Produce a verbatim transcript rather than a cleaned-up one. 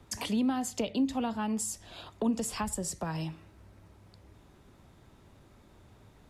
des Klimas, der Intoleranz und des Hasses bei.